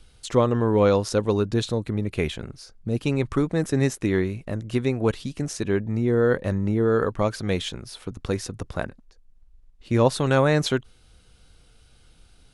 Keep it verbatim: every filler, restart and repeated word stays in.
Astronomer Royal several additional communications, making improvements in his theory and giving what he considered nearer and nearer approximations for the place of the planet. He also now answered